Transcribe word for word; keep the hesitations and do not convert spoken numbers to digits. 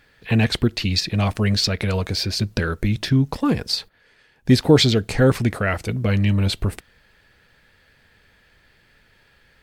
and expertise in offering psychedelic-assisted therapy to clients. These courses are carefully crafted by Numinus professors.